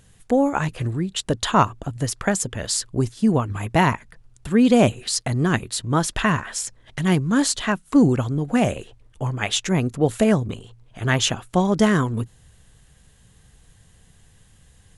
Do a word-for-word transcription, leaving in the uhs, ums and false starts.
before I can reach the top of this precipice with you on my back, three days and nights must pass, and I must have food on the way, or my strength will fail me, and I shall fall down with